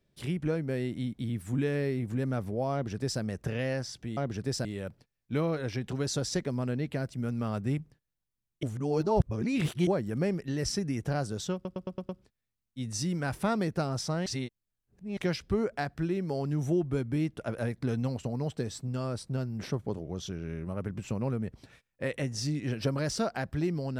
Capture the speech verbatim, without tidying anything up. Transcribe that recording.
crie, puis là, il, il, il voulait, il voulait m'avoir, puis j'étais sa maîtresse, puis j'étais sa... Et, euh, là, j'ai trouvé ça sec à un moment donné quand il m'a demandé. Ouais, il a même laissé des traces de ça. Il dit, ma femme est enceinte, c'est que je peux appeler mon nouveau bébé avec le nom. Son nom, c'était Snon, Snon, je sais pas trop quoi, je me rappelle plus de son nom, là, mais elle, elle dit, j'aimerais ça appeler mon